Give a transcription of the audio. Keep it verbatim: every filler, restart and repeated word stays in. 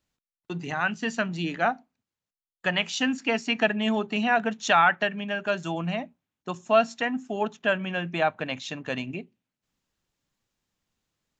तो ध्यान से समझिएगा, कनेक्शंस कैसे करने होते हैं। अगर चार टर्मिनल का जोन है तो फर्स्ट एंड फोर्थ टर्मिनल पे आप कनेक्शन करेंगे।